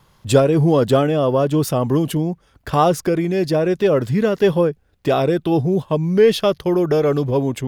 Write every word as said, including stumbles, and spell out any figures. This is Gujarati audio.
જ્યારે હું અજાણ્યા અવાજો સાંભળું છું, ખાસ કરીને જ્યારે તે અડધી રાતે હોય, ત્યારે તો હું હંમેશાં થોડો ડર અનુભવું છું.